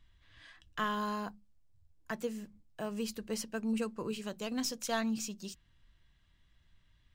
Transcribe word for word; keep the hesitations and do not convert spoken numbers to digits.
A, a ty výstupy se pak můžou používat jak na sociálních sítích,